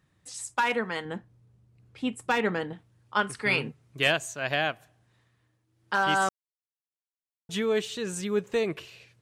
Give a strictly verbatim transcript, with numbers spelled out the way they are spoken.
Spider-Man, Pete Spider-Man on screen. Mm-hmm. Yes, I have. Um, He's Jewish as you would think.